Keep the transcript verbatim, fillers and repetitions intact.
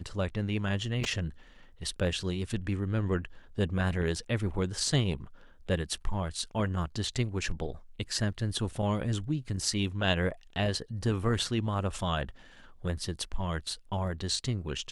intellect and the imagination, especially if it be remembered that matter is everywhere the same, that its parts are not distinguishable, except in so far as we conceive matter as diversely modified, whence its parts are distinguished.